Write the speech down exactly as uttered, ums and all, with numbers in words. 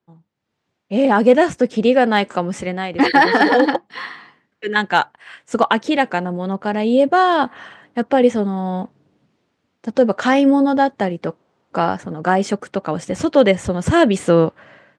あ。ええ、挙げ出すとキリがないかもしれないですけど、その、おなんか、すご明らかなものから言えば、やっぱりその、例えば買い物だったりとか、その外食とかをして、外でそのサービスを